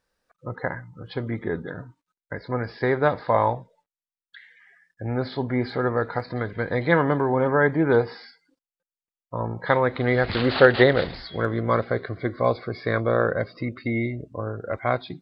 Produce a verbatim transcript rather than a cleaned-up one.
Okay, that should be good there. Alright, so I'm going to save that file. And this will be sort of our custom image. But again, remember, whenever I do this, um, kind of like, you know, you have to restart daemons whenever you modify config files for Samba or F T P or Apache.